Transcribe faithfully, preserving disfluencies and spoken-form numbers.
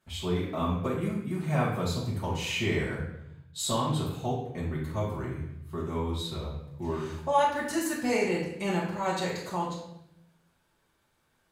Actually, um, but you, you have uh, something called Share, Songs of Hope and Recovery for those uh, who are... Well, I participated in a project called